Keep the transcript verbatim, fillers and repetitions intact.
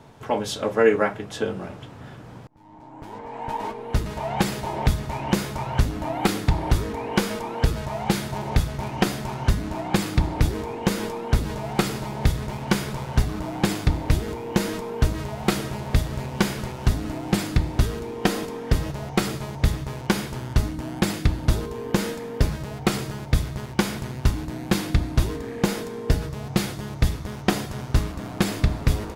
promise a very rapid turnaround.